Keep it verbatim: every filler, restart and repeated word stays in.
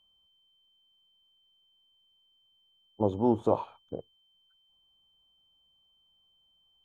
مظبوط صح.